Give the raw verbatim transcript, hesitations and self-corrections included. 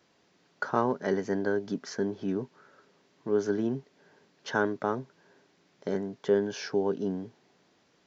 Carl Alexander Gibson Hill Rosaline Chan Pang and Zeng Shouyin